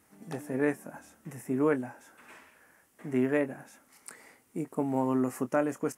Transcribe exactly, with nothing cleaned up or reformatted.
de cerezas, de ciruelas, de higueras. Y como los frutales cuestan